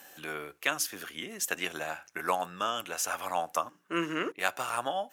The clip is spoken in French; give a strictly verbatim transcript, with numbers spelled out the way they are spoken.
le quinze février, c'est-à-dire la, le lendemain de la Saint-Valentin. Mm-hmm. Et apparemment,